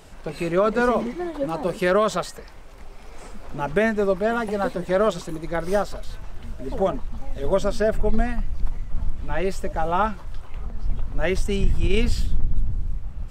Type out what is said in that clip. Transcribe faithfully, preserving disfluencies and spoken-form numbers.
Το κυριότερο, να το χαιρόσαστε. Να μπαίνετε εδώ πέρα και να το χαιρόσαστε με την καρδιά σας. Λοιπόν, εγώ σας εύχομαι να είστε καλά, να είστε υγιείς